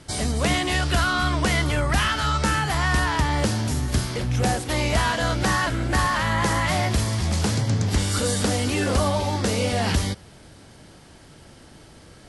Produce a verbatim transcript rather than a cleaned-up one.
And when you're gone, when you're out of my life, it drives me out of my mind. 'Cause when you hold me,